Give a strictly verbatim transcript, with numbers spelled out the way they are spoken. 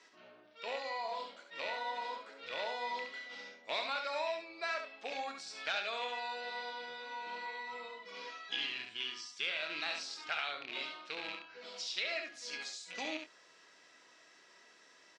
Toc, toc, toc, oh Madonna, будь здоров. И везде на странный тур черти вступ.